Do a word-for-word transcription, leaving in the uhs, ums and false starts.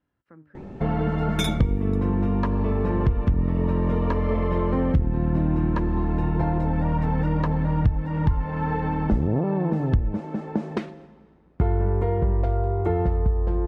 From previous